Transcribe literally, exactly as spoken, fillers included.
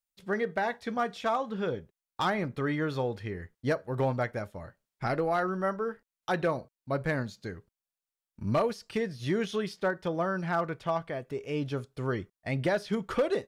Let's bring it back to my childhood. I am three years old here. Yep, we're going back that far. How do I remember? I don't. My parents do. Most kids usually start to learn how to talk at the age of three. And guess who couldn't?